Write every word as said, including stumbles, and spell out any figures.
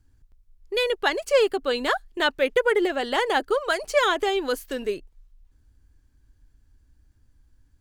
నేను పని చేయకపోయినా నా పెట్టుబడుల వల్ల నాకు మంచి ఆదాయం వస్తుంది.